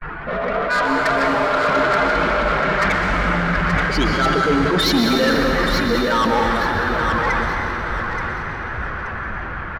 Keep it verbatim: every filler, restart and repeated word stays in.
Sì, dato che è impossibile, consideriamo